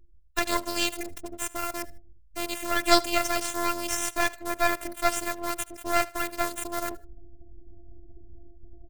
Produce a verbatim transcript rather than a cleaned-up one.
I don't believe in my father. Many of you are guilty, as I strongly suspect, and I better confess it at once before I find out for them.